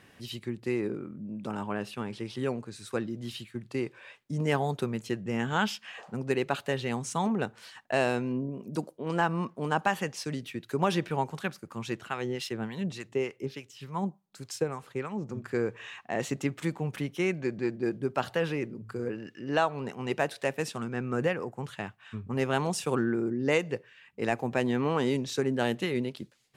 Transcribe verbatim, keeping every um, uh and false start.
difficultés euh, dans la relation avec les clients, que ce soit les difficultés inhérentes au métier de D R H, donc de les partager ensemble. Euh, donc on a, on n'a pas cette solitude que moi j'ai pu rencontrer, parce que quand j'ai travaillé chez vingt minutes, j'étais effectivement toute seule en freelance, donc euh, c'était plus compliqué de, de, de, de partager. Donc euh, là, on n'est on n'est pas tout à fait sur le même modèle, au contraire. Mmh. On est vraiment sur le, l'aide et l'accompagnement et une solidarité et une équipe.